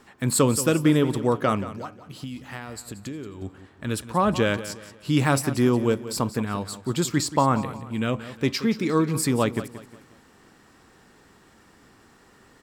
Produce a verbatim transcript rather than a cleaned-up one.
And so instead of being able to work on what he has to do and his projects, he has to deal with something else. We're just responding, you know? They treat the urgency like it's